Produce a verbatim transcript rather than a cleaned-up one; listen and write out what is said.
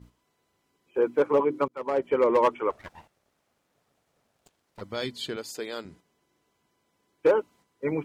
שצריך להוריד גם את הבית שלו, לא רק של הפנים. הבית של הסיין. כן, אם הוא